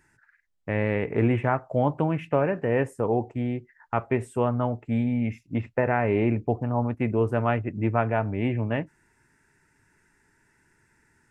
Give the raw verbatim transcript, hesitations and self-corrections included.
É, ele já conta uma história dessa, ou que a pessoa não quis esperar ele, porque normalmente idoso é mais devagar mesmo, né?